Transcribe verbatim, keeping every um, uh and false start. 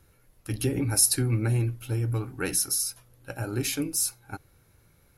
The game has two main playable races: the Alicians and the Tusken.